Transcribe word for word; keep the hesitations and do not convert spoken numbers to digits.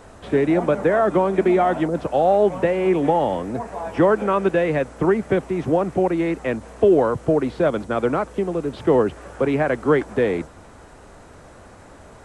Stadium, but there are going to be arguments all day long. Jordan on the day had three fifties, one forty-eight, and four forty-sevens. Now, they're not cumulative scores, but he had a great day.